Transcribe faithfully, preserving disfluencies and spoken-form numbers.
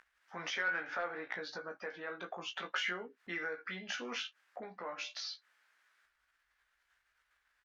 Funciona en fàbriques de material de construcció i de pinsos composts.